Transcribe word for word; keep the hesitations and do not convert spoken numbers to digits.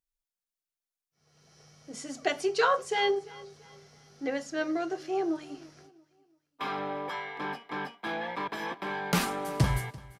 This is Betsy Johnson, newest member of the family.